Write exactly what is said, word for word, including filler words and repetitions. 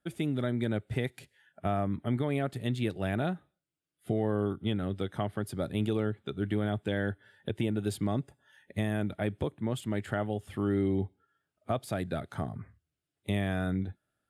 thing that I'm going to pick, um, I'm going out to N G Atlanta for, you know, the conference about Angular that they're doing out there at the end of this month. And I booked most of my travel through upside dot com. And